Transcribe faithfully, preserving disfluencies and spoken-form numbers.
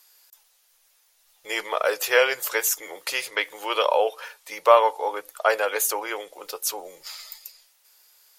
Neben Altären, Fresken und Kirchenbecken wurde auch die Barock-Orgel einer Restaurierung unterzogen.